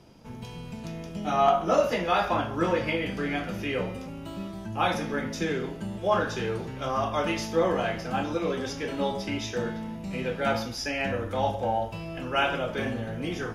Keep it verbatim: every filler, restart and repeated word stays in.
Uh, another thing that I find really handy to bring out in the field, I usually bring two, one or two, uh, are these throw rags. And I literally just get an old t-shirt and either grab some sand or a golf ball and wrap it up in there. And these are